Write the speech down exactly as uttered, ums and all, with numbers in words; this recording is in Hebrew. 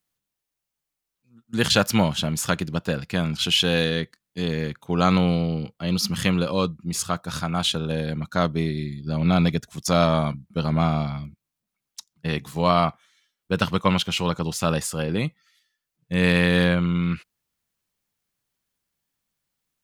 לכשעצמו, שהמשחק יתבטל, כן, אני חושב שכולנו היינו שמחים לעוד משחק הכנה של מכבי לעונה נגד קבוצה ברמה גבוהה, בטח בכל מה שקשור לכדורסל הישראלי.